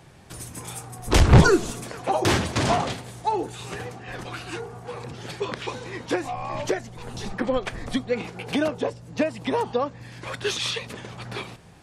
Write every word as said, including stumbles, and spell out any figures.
Jesse, Jesse, come on, get up, Jesse, Jesse, get up, dog. What the shit? What the?